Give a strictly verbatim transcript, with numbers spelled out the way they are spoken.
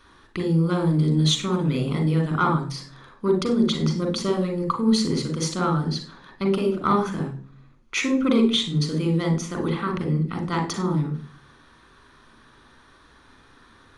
being learned in astronomy and the other arts, were diligent in observing the courses of the stars, and gave Arthur true predictions of the events that would happen at that time.